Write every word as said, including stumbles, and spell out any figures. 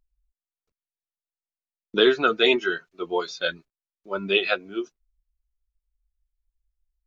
"There's no danger," the boy said, when they had moved.